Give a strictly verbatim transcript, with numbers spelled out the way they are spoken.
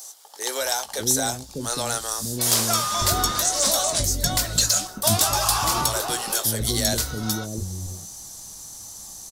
Et voilà, comme oui, ça, comme main ça. dans la main. Main dans la main. Dans la bonne humeur familiale.